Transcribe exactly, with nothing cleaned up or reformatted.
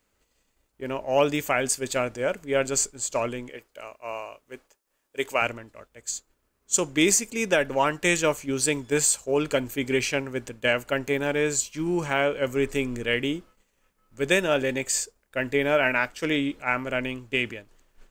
you know, all the files which are there. We are just installing it uh, uh, with requirement.txt. So basically the advantage of using this whole configuration with the dev container is you have everything ready within a Linux container, and actually I am running Debian.